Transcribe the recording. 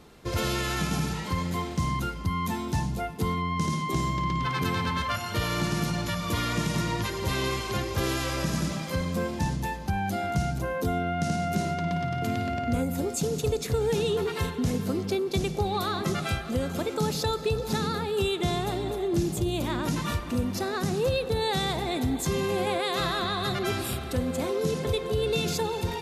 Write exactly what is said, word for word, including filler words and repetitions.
轻轻地吹，南风阵阵地刮，乐活的多少边在人间，边在人间。庄稼一般的地里手，